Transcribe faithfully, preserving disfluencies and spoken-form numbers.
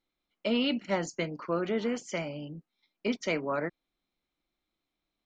Abe has been quoted as saying, It's a water